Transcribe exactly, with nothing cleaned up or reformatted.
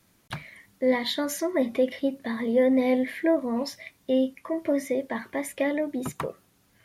La chanson est écrite par Lionel Florence et composée par Pascal Obispo.